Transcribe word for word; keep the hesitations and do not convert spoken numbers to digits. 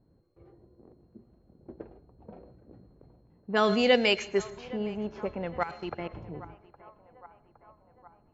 Velveeta makes this cheesy chicken and broccoli bacon.